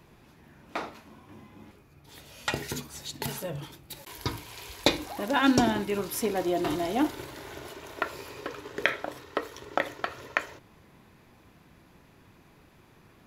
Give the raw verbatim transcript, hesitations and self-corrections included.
خصهاش تبرد دابا. دابا عندنا نديرو البصيله ديالنا هنايا.